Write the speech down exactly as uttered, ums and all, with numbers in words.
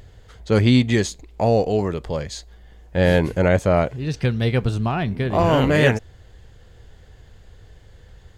So he just all over the place. And and I thought... He just couldn't make up his mind, could he? Oh, man.